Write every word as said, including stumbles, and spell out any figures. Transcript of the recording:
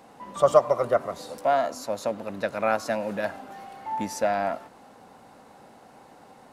Sosok pekerja keras. Apa sosok pekerja keras yang udah bisa